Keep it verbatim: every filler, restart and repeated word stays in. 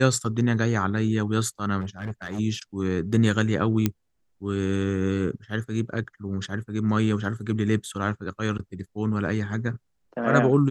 يا اسطى الدنيا جايه عليا، ويا اسطى انا مش عارف اعيش، والدنيا غاليه قوي، ومش عارف اجيب اكل، ومش عارف اجيب ميه، ومش عارف اجيب لي لبس، ولا عارف اغير التليفون ولا اي حاجه. فانا تمام. بقول له